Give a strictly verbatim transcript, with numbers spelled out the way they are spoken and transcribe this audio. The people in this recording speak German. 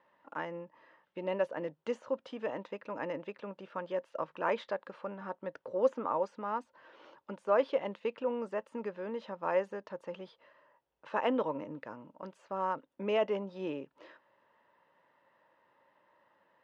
ein, wir nennen das eine disruptive Entwicklung, eine Entwicklung, die von jetzt auf gleich stattgefunden hat mit großem Ausmaß. Und solche Entwicklungen setzen gewöhnlicherweise tatsächlich Veränderungen in Gang, und zwar mehr denn je.